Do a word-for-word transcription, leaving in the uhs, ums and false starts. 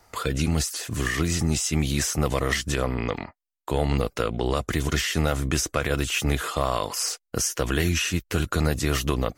Необходимость в жизни семьи с новорожденным. Комната была превращена в беспорядочный хаос, оставляющий только надежду на